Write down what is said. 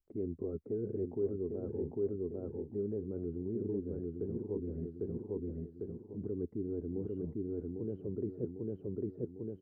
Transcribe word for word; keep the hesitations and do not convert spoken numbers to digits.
Tiempo aquel recuerdo vago, recuerdo vago, de unas manos muy rudas, pero jóvenes, pero jóvenes, pero un prometido hermoso, prometido hermoso, una sonrisa, una sonrisa, una